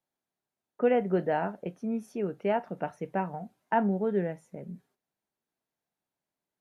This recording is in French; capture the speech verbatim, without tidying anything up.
Colette Godard est initiée au théâtre par ses parents, amoureux de la scène.